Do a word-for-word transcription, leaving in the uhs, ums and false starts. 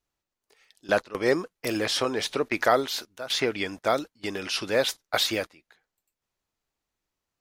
La trobem en les zones tropicals d'Àsia oriental i en el sud-est asiàtic.